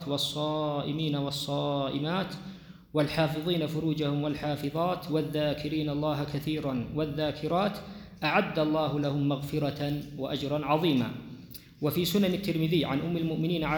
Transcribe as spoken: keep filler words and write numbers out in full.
والصائمين والصائمات والحافظين فروجهم والحافظات والذاكرين الله كثيرا والذاكرات أعد الله لهم مغفرة وأجرا عظيما. وفي سنن الترمذي عن أم المؤمنين